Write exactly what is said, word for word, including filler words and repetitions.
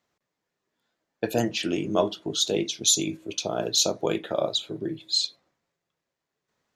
Eventually multiple states received retired subway cars for reefs.